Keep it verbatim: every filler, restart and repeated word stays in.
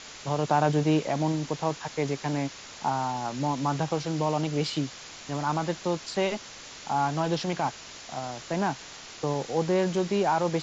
ধরো তারা যদি এমন কোথাও থাকে যেখানে আহ ম- মাধ্যাকর্ষণ বল অনেক বেশি, যেমন আমাদের তো হচ্ছে আহ নয় দশমিক আট, আহ তাই না? তো ওদের যদি আরো বেশি